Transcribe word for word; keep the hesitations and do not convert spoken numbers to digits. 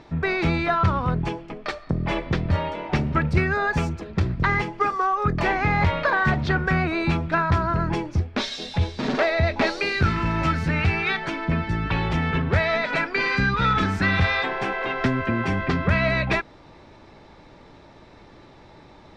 beyond, produced and promoted by Jamaicans. Reggae music, reggae music, reggae.